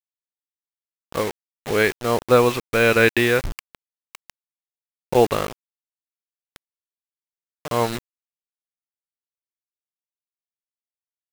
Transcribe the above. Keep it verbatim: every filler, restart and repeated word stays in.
Oh, wait, no, that was a bad idea. Hold on. Um.